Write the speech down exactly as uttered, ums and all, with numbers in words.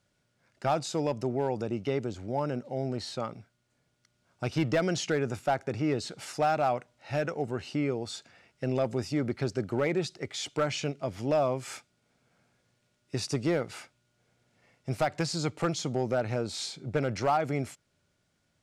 God so loved the world that he gave his one and only Son. Like he demonstrated the fact that he is flat out head over heels in love with you, because the greatest expression of love is to give. In fact, this is a principle that has been a driving